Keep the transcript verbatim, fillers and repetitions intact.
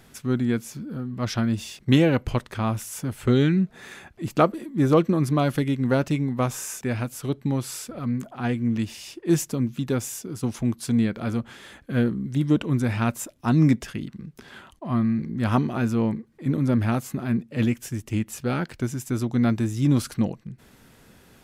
Das würde jetzt äh, wahrscheinlich mehrere Podcasts äh, füllen. Ich glaube, wir sollten uns mal vergegenwärtigen, was der Herzrhythmus ähm, eigentlich ist und wie das so funktioniert. Also äh, wie wird unser Herz angetrieben? Und wir haben also in unserem Herzen ein Elektrizitätswerk, das ist der sogenannte Sinusknoten.